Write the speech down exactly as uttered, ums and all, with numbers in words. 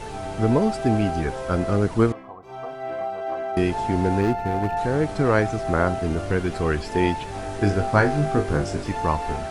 The most immediate and unequivocal expression of the human nature which characterizes man in the predatory stage is the fighting propensity proper.